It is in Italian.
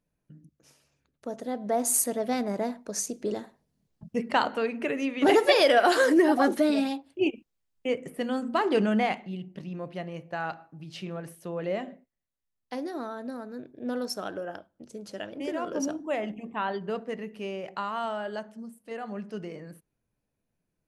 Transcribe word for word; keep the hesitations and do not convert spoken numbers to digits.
Potrebbe essere Venere? Possibile? Peccato, Ma incredibile. davvero? No, vabbè. Sì, e se non sbaglio non è il primo pianeta vicino al Sole, Eh no, no, non, non lo so allora, sinceramente non però lo so. comunque è il più caldo perché ha l'atmosfera molto densa.